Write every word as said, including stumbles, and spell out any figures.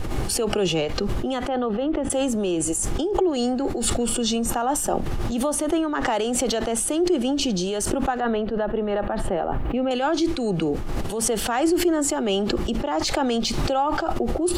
o seu projeto em até noventa e seis meses, incluindo os custos de instalação. E você tem uma carência de até cento e vinte dias para o pagamento da primeira parcela. E o melhor de tudo, você faz o financiamento e praticamente troca o custo